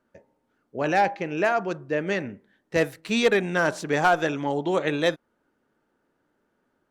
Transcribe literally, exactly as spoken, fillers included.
ولكن لا بد من تذكير الناس بهذا الموضوع الذي